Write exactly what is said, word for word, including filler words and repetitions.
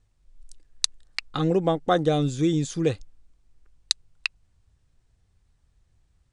Anguru bang panjang zui insule.